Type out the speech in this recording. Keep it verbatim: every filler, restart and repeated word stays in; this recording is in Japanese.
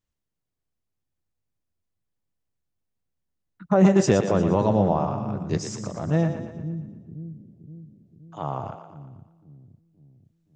大変ですよ。やっぱりわがままですからね。はい。